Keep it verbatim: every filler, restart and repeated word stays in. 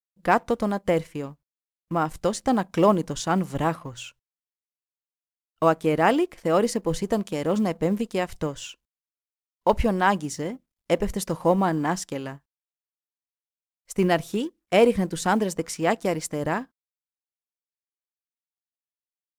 κάτω τον ατέρφιο, μα αυτός ήταν ακλόνητος σαν βράχος. Ο Ακεράλικ θεώρησε πως ήταν καιρός να επέμβει και αυτός. Όποιον άγγιζε, έπεφτε στο χώμα ανάσκελα. Στην αρχή έριχνε τους άντρες δεξιά και αριστερά,